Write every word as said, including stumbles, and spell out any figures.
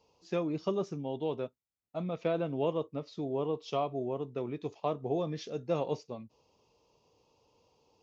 روسيا ويخلّص الموضوع ده، أمّا فعلًا ورّط نَفْسه وورّط شعبه وورّط دولته في حرب هو مش قدّها أصلًا.